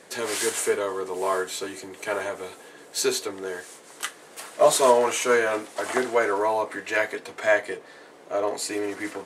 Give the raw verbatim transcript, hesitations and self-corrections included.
have a good fit over the large, so you can kind of have a system there. Also, I want to show you a good way to roll up your jacket to pack it. I don't see many people